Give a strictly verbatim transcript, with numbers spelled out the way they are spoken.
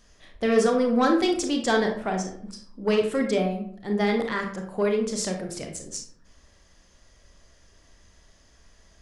There is only one thing to be done at present. Wait for day, and then act according to circumstances.